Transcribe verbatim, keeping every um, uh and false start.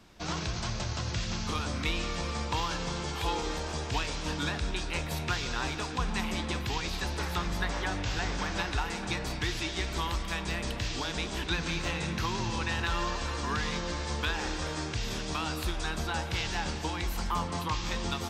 Put me on hold, wait, let me explain. I don't wanna hear your voice, just the songs that you play. When the line gets busy, you can't connect with me. Let me encode and I'll ring back. But as soon as I hear that voice, I'm dropping the